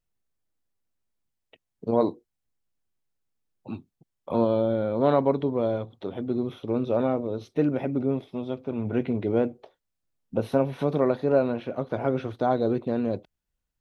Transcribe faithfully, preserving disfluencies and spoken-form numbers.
وال- آه، وانا برضو ب... كنت بحب جيم اوف ثرونز. انا ستيل بحب جيم اوف ثرونز اكتر من بريكنج باد. بس انا في الفتره الاخيره انا ش... اكتر حاجه شفتها عجبتني يعني